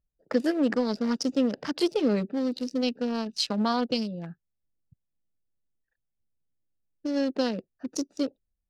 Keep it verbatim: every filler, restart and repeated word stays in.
可是你跟我说他最近有他最近有一部就是那个熊猫的电影啊。对对对，他最近